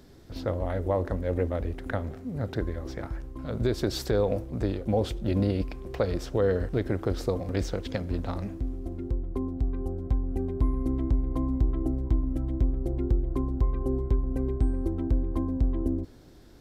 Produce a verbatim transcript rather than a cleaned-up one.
So I welcome everybody to come to the L C I. Uh, this is still the most unique place where liquid crystal research can be done.